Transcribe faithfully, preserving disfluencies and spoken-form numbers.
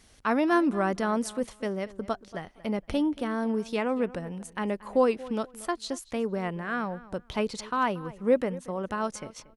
I remember I danced with Philip the butler in a pink gown with yellow ribbons and a coif not such as they wear now, but plaited high with ribbons all about it.